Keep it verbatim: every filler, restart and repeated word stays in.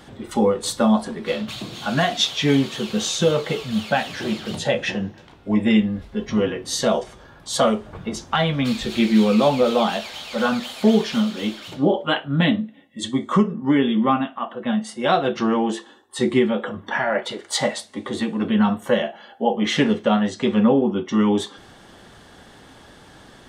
before it started again, and that's due to the circuit and battery protection within the drill itself. So it's aiming to give you a longer life, but unfortunately what that meant is we couldn't really run it up against the other drills to give a comparative test, because it would have been unfair. What we should have done is given all the drills